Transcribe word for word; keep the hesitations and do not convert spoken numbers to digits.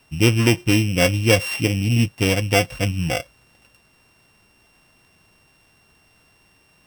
développer une aviation militaire d'entraînement.